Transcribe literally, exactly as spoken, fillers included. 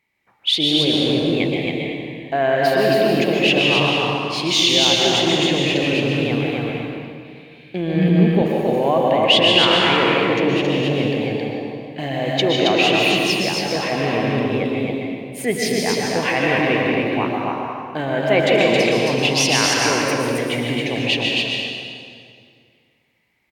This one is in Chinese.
是因为无念，呃，所以度众生啊，其实啊就是度众生的一念了。嗯，如果佛本身啊还有度众生的念头，呃，就表示自己啊都还没有入念，自己啊都还没有被对化。呃，在这种情况之下，又怎么能去度众生？